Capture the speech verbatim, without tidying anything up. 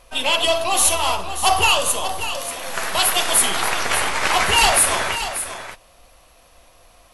Radio Clochard, applauso, applauso, basta così, applauso.